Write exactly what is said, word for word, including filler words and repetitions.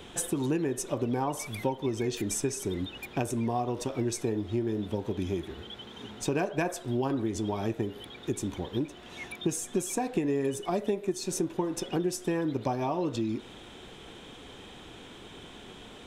That's the limits of the mouse vocalization system as a model to understand human vocal behavior. So that, that's one reason why I think it's important. This, the second is, I think it's just important to understand the biology